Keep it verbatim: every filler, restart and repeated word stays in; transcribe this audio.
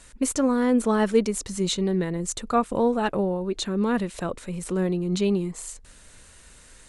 Mister Lyon's lively disposition and manners took off all that awe which I might have felt for his learning and genius.